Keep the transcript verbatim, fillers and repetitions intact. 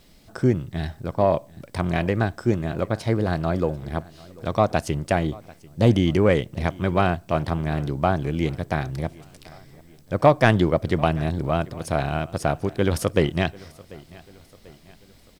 ขึ้นนะแล้วก็ทำงานได้มากขึ้นนะแล้วก็ใช้เวลาน้อยลงนะครับแล้วก็ตัดสินใจได้ดีด้วยนะครับไม่ว่าตอนทำงานอยู่บ้านหรือเรียนก็ตามนะครับแล้วก็การอยู่กับปัจจุบันนะหรือว่าภาษาภาษาพุทธก็เรียกว่าสติเนี่ย